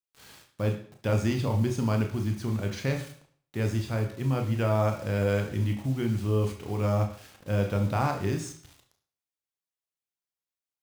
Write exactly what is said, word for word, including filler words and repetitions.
Weil da sehe ich auch ein bisschen meine Position als Chef, der sich halt immer wieder äh, in die Kugeln wirft oder äh, dann da ist.